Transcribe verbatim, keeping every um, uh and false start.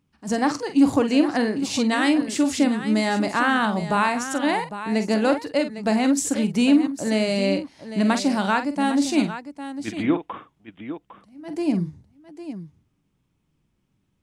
אז אנחנו יכולים על שיניים, שוב שהם מהמאה ה-ארבע עשרה, לגלות בהם שרידים למה שהרג את האנשים. בדיוק, בדיוק. מדהים, מדהים.